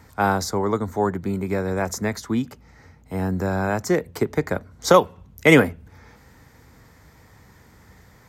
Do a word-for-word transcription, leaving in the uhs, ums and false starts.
Uh, so we're looking forward to being together. That's next week. And uh, that's it, kit pickup. So anyway,